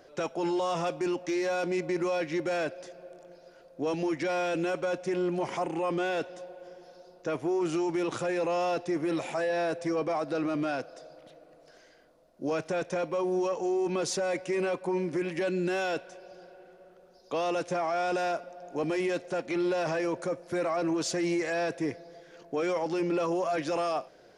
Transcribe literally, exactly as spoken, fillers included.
اتقوا الله بالقيام بالواجبات ومجانبة المحرمات تفوزوا بالخيرات في الحياة وبعد الممات، وتتبوأوا مساكنكم في الجنات. قال تعالى: ومن يتق الله يكفر عنه سيئاته ويعظم له أجرا.